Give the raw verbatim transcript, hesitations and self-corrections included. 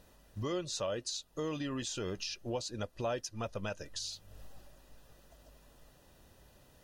Burnside's early research was in applied mathematics.